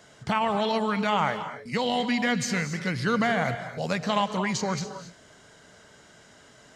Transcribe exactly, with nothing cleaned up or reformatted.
Power roll over and die. You'll all be dead soon because you're bad. Well, they cut off the resources.